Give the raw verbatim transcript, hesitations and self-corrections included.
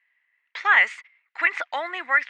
Plus, Quince only works